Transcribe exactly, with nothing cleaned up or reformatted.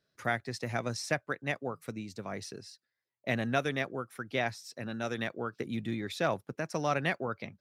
practice to have a separate network for these devices and another network for guests and another network that you do yourself. But that's a lot of networking.